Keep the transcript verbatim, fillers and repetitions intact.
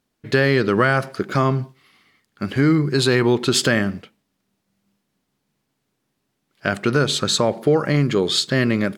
day of the wrath to come, and who is able to stand? After this I saw four angels standing at